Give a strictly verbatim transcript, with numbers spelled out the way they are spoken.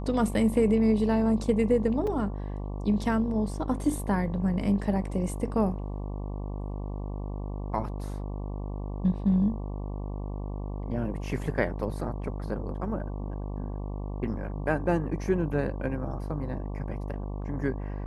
Aslında en sevdiğim evcil hayvan kedi dedim ama imkanım olsa at isterdim. Hani en karakteristik o. At. Hı hı. Yani bir çiftlik hayatı olsa at çok güzel olur ama bilmiyorum. Ben ben üçünü de önüme alsam yine köpek derim. Çünkü